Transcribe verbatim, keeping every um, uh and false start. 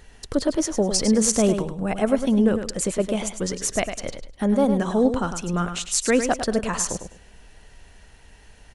put up his horse in the stable where everything looked as if a guest was expected, and then the whole party marched straight up to the castle.